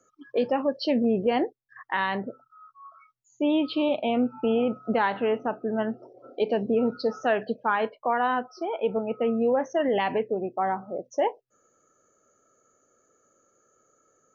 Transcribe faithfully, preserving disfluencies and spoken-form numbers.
এটা হচ্ছে vegan and cGMP dietary supplement, এটা দিয়ে হচ্ছে সার্টিফাইড করা আছে এবং এটা ইউএস এর ল্যাবে তৈরি করা হয়েছে।